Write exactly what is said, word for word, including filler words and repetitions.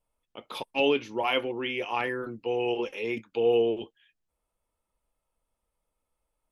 a college rivalry, Iron Bowl, Egg Bowl.